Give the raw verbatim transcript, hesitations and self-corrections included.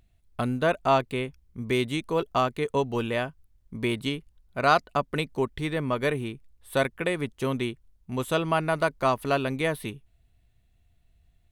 ਅੰਦਰ ਆ ਕੇ ਬੇਜੀ ਕੋਲ ਆ ਕੇ ਉਹ ਬੋਲਿਆ, ਬੇਜੀ, ਰਾਤ ਆਪਣੀ ਕੋਠੀ ਦੇ ਮਗਰ ਹੀ ਸਰਕੜੇ ਵਿੱਚੋਂ ਦੀ ਮੁਸਲਮਾਨਾਂ ਦਾ ਕਾਫਲਾ ਲੰਘਿਆ ਸੀ.